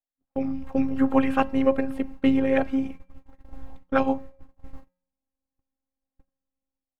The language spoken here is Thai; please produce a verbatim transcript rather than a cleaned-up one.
ผมผมอยู่บริษัทนี้มาเป็นสิบปีเลยอะพี่แล้ว